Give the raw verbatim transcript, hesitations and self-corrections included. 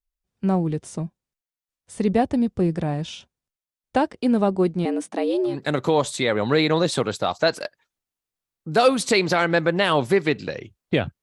На улицу. С ребятами поиграешь. Так и новогоднее настроение. And of course, Thierry Henry and all this sort of stuff. That's those teams I remember now vividly. Yeah.